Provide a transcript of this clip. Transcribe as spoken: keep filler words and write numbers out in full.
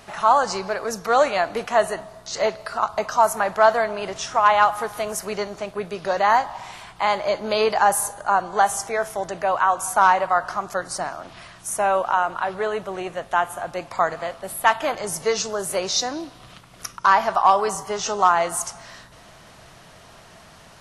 psychology, but it was brilliant because it, it, it caused my brother and me to try out for things we didn't think we'd be good at, and it made us um, less fearful to go outside of our comfort zone. So um, I really believe that that's a big part of it. The second is visualization. I have always visualized